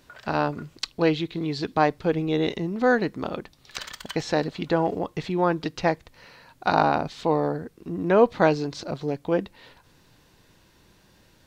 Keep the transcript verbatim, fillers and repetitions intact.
um, ways you can use it by putting it in inverted mode. Like I said, if you don't, if you want to detect uh, for no presence of liquid,